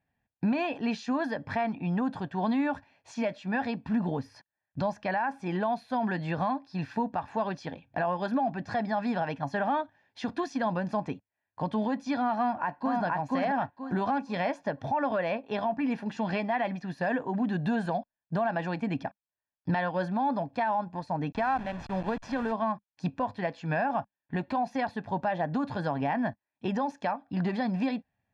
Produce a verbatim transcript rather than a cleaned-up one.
Mais les choses prennent une autre tournure si la tumeur est plus grosse. Dans ce cas-là, c'est l'ensemble du rein qu'il faut parfois retirer. Alors heureusement, on peut très bien vivre avec un seul rein, surtout s'il est en bonne santé. Quand on retire un rein à cause d'un cancer, le rein qui reste prend le relais et remplit les fonctions rénales à lui tout seul au bout de deux ans, dans la majorité des cas. Malheureusement, dans quarante pour cent des cas, même si on retire le rein qui porte la tumeur, le cancer se propage à d'autres organes et dans ce cas, il devient une véritable